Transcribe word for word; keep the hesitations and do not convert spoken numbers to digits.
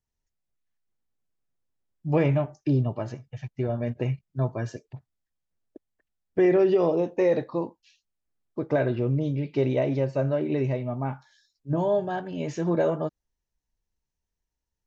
Bueno, y no pasé, efectivamente no pasé. Pero yo de terco, pues claro, yo un niño y quería, y ya estando ahí le dije a mi mamá, no, mami, ese jurado no.